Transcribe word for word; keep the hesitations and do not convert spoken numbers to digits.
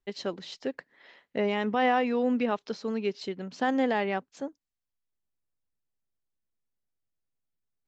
çalıştık. E, yani bayağı yoğun bir hafta sonu geçirdim. Sen neler yaptın?